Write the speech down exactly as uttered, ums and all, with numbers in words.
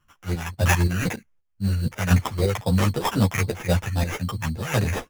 Eh, para dividir mm, en los comentados, no creo que sea más de cinco puntos dólares.